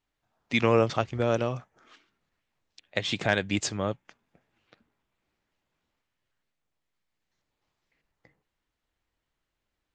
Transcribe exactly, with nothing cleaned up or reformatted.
Do you know what I'm talking about at all? And she kind of beats him up.